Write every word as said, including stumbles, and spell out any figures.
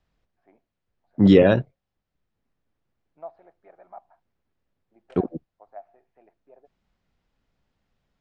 ¿sí? O sea, Ya. no se les pierde el mapa, literal. O sea, se, se les pierde